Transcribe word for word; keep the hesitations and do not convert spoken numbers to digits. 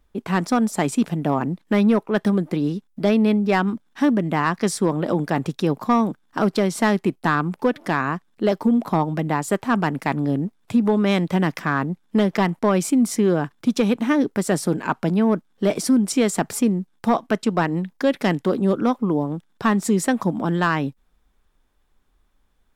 ทานซ่อนใส่สีพันดอนนายกรัฐมนตรีได้เน้นย้ำให้บรรดากระทรวงและองค์การที่เกี่ยวข้องเอาใจใส่ติดตามกวดกาและคุ้มครองบรรดาสถาบันการเงินที่บ่แม่นธนาคารในการปล่อยสินเชื่อที่จะเฮ็ดให้ประชาชนอับประโยชน์และสูญเสียทรัพย์สินเพราะปัจจุบันเกิดการตัวโยดลอกลวงผ่านสื่อสังคมออนไลน์